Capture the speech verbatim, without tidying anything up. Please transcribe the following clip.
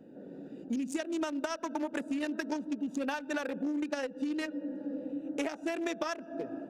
Iniciar mi mandato como presidente constitucional de la República de Chile es hacerme parte